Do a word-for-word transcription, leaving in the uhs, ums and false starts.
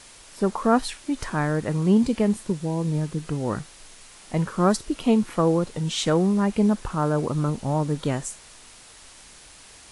So Crofts retired and leaned against the wall near the door, and Crosby came forward and shone like an Apollo among all the guests.